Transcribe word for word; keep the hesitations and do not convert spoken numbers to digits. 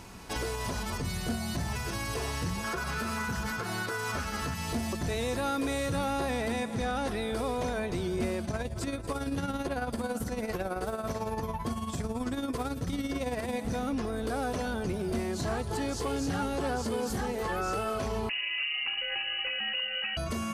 तेरा मेरा है प्यार ओ अड़िए बचपन रब सेराओ छूण बाकी है कमला रानी है बचपन रब सेराओ।